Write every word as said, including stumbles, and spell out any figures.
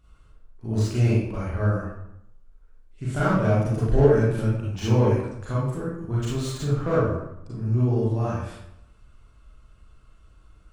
but was gained by her. He found out that the poor infant enjoyed the comfort which was to her the renewal of life.